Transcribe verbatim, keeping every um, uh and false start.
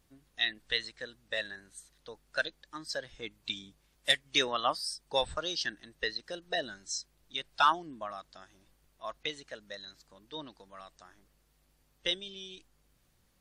and physical balance. तो correct answer है D, it develops cooperation and physical balance. ये ताउन बढ़ाता है और फिजिकल बैलेंस को, दोनों को बढ़ाता है। फैमिली